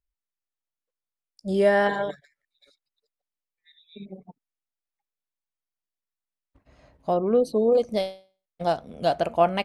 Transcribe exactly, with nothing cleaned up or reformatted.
Iya. Kalau dulu sulit, nggak nggak nggak terkonek